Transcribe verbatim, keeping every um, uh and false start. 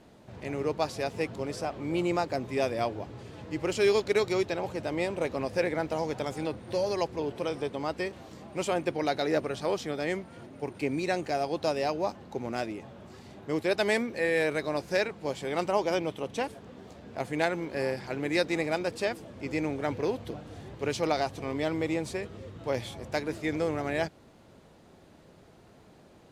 en Europa se hace con esa mínima cantidad de agua. Y por eso digo, creo que hoy tenemos que también reconocer el gran trabajo que están haciendo todos los productores de tomate, no solamente por la calidad, por el sabor, sino también porque miran cada gota de agua como nadie. Me gustaría también eh, reconocer pues, el gran trabajo que hacen nuestros chefs. Al final, eh, Almería tiene grandes chefs y tiene un gran producto. Por eso la gastronomía almeriense pues, está creciendo de una manera